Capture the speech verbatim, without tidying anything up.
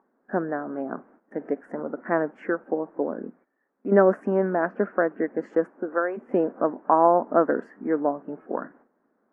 "Come now, ma'am," said Dixon, with a kind of cheerful authority. "You know seeing Master Frederick is just the very thing of all others you're longing for."